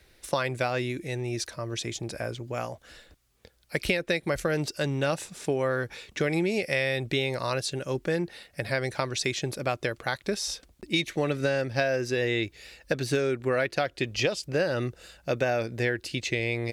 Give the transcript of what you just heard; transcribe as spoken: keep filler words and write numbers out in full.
find value in these conversations as well. I can't thank my friends enough for joining me and being honest and open and having conversations about their practice. Each one of them has a episode where I talk to just them about their teaching